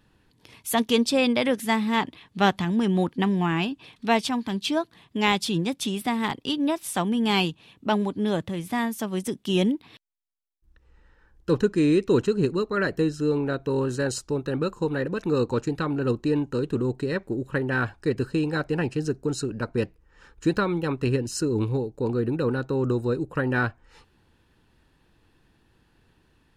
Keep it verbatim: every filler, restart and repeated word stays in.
Sáng kiến trên đã được gia hạn vào tháng mười một năm ngoái và trong tháng trước, Nga chỉ nhất trí gia hạn ít nhất sáu mươi ngày, bằng một nửa thời gian so với dự kiến. Tổng thư ký Tổ chức Hiệp ước Bắc Đại Tây Dương NATO Jens Stoltenberg hôm nay đã bất ngờ có chuyến thăm lần đầu tiên tới thủ đô Kiev của Ukraine kể từ khi Nga tiến hành chiến dịch quân sự đặc biệt. Chuyến thăm nhằm thể hiện sự ủng hộ của người đứng đầu NATO đối với Ukraine.